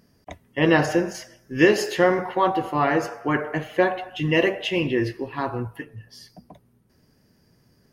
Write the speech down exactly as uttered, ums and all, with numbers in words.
In essence, this term quantifies what effect genetic changes will have on fitness.